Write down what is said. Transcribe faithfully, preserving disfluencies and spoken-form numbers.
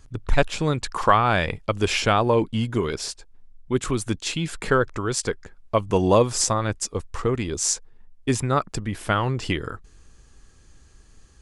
the petulant cry of the shallow egoist, which was the chief characteristic of the love sonnets of Proteus, is not to be found here.